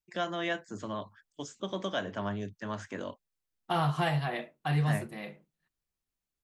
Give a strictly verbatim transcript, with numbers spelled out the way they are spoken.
カのやつ、その、コストコとかでたまに売ってますけど、あ、はいはい。ありまはい。すね。